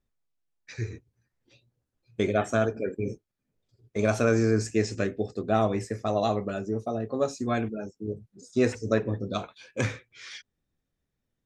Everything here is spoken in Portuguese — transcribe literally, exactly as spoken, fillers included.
É engraçado que às vezes, é engraçado, às vezes eu esqueço de estar em Portugal, aí você fala lá no Brasil, eu falo, "Ai, como assim vai no Brasil? Esqueço de estar em Portugal."